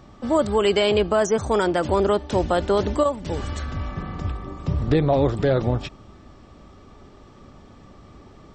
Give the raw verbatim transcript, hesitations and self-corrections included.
بود والدین بعضی خوانندگان را تا به دادگاه برد.